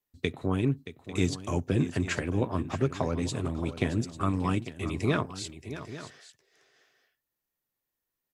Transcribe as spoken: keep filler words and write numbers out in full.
Bitcoin is open and tradable on public holidays and on weekends, unlike anything else.